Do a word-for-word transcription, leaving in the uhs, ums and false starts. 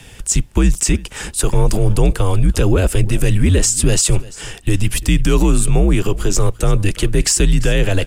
politiques se rendront donc en Outaouais afin d'évaluer la situation. Le député de Rosemont et représentant de Québec solidaire à la